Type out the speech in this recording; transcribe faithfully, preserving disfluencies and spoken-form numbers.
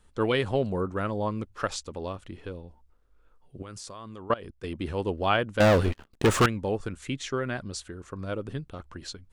Their way homeward ran along the crest of a lofty hill, whence on the right they beheld a wide valley, differing both in feature and atmosphere from that of the Hintock precinct.